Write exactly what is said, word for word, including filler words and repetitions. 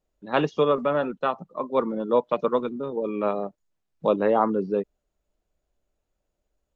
هل السولار بانل بتاعتك اكبر من اللي هو بتاعت الراجل ده، ولا ولا هي عامله ازاي؟